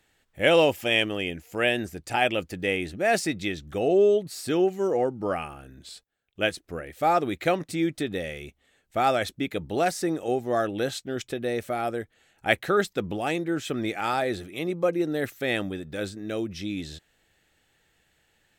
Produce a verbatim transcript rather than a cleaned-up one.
Hello, family and friends. The title of today's message is Gold, Silver, or Bronze. Let's pray. Father, we come to you today. Father, I speak a blessing over our listeners today, Father. I curse the blinders from the eyes of anybody in their family that doesn't know Jesus.